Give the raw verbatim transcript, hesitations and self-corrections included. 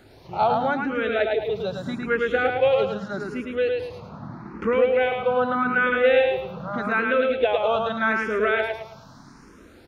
I'm wondering, like, if it's a secret shopper, is this a secret program going on out here? Because I know you got organized harassment.